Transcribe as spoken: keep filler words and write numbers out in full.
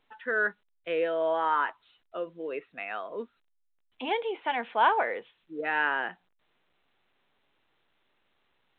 her a lot of voicemails. And he sent her flowers. Yeah.